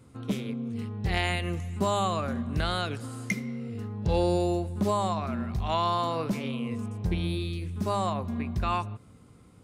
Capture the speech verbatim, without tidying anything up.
Okay. N for nurse, O for orange, P for peacock,